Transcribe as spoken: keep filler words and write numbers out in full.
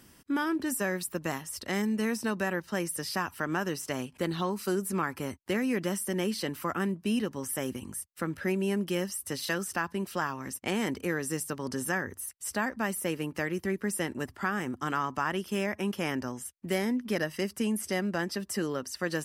Mom deserves the best, and there's no better place to shop for Mother's Day than Whole Foods Market. They're your destination for unbeatable savings. From premium gifts to show-stopping flowers and irresistible desserts. Start by saving thirty-three percent with Prime on all body care and candles. Then get a fifteen-stem bunch of tulips for just